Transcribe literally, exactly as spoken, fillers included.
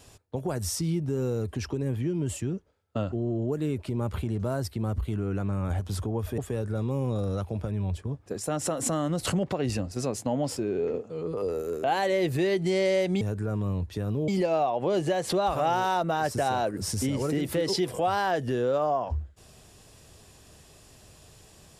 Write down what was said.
Donc, ouais, Sid, euh, que je connais un vieux monsieur, ah. où, ouais, qui m'a appris les bases, qui m'a appris le, la main. Parce qu'on fait, on fait de la main euh, l'accompagnement, tu vois. C'est un, un, un instrument parisien, c'est ça. Normalement, c'est. Euh... Allez, venez, mi. De la main, piano. Alors, vous asseoir ah, à ma table. Ça, Il s'est fait si froid dehors.